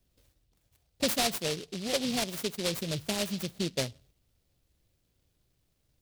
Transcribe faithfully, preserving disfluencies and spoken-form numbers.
Precisely. What we have is a situation where thousands of people